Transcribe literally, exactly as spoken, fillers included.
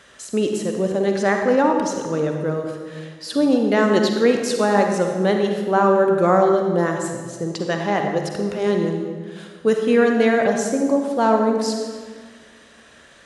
Smeet said with an exactly opposite way of growth, swinging down its great swags of many-flowered garland masses into the head of its companion, with here and there a single flowering